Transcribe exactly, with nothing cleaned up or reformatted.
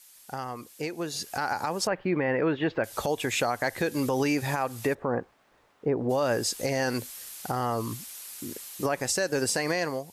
Um, it was, I, I was like you, man, it was just a culture shock. I couldn't believe how different it was. And, um, like I said, they're the same animal.